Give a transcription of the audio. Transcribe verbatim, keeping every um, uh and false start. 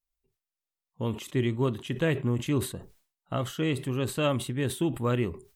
Он в четыре года читать научился, а в шесть уже сам себе суп варил.